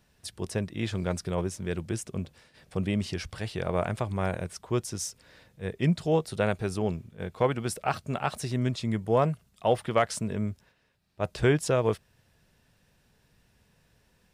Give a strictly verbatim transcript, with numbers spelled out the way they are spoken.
Prozent eh schon ganz genau wissen, wer du bist und von wem ich hier spreche. Aber einfach mal als kurzes äh, Intro zu deiner Person. Äh, Corby, du bist achtundachtzig in München geboren, aufgewachsen im Bad Tölzer. Wolf